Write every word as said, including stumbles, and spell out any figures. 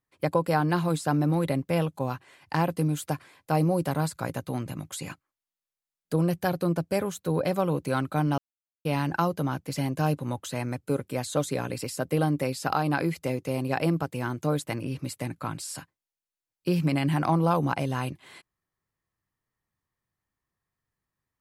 ja kokea nahoissamme muiden pelkoa, ärtymystä tai muita raskaita tuntemuksia. Tunnetartunta perustuu evoluution kannalta tärkeään automaattiseen taipumukseemme pyrkiä sosiaalisissa tilanteissa aina yhteyteen ja empatiaan toisten ihmisten kanssa. Ihminenhän on laumaeläin.